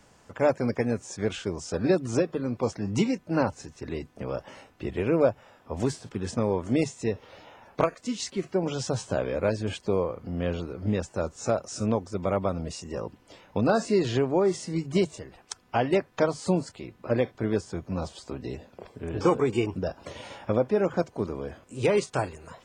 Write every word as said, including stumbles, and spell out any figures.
Краты наконец свершился. Лед Зеппелин после девятнадцатилетнего перерыва выступили снова вместе, практически в том же составе, разве что между, вместо отца сынок за барабанами сидел. У нас есть живой свидетель. Олег Корсунский. Олег, приветствую нас в студии. Добрый день. Да. Во-первых, откуда вы? Я из Таллина.